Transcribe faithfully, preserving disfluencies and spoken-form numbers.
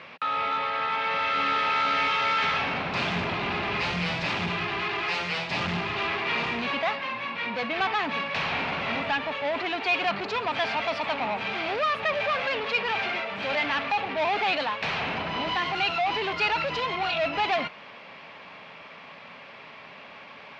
निकिता देवी माँ कहाँ मुझे कौटे लुचाई रखीचु मत सत सत कह मुझे कौन लुचाई रखी तोरे नाटक बहुत हो गला मुझे कौटे लुचाई रखीचु मुझे